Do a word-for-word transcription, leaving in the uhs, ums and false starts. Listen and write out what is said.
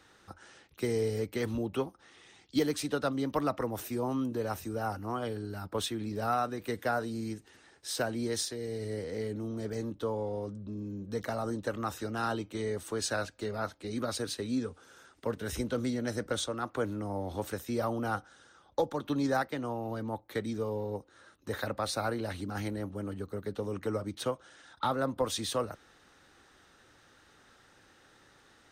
que, que es mutuo. Y el éxito también por la promoción de la ciudad, ¿no? La posibilidad de que Cádiz saliese en un evento de calado internacional y que fuese que, va, que iba a ser seguido por trescientos millones de personas, pues nos ofrecía una oportunidad que no hemos querido dejar pasar, y las imágenes, bueno, yo creo que todo el que lo ha visto hablan por sí solas.